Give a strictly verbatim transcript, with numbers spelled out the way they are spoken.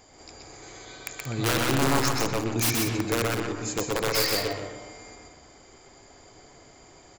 Я думаю, что на будущее у тебя будет все хорошо.